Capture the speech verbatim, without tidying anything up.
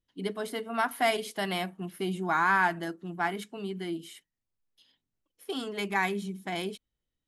E depois teve uma festa, né, com feijoada, com várias comidas, enfim, legais de festa.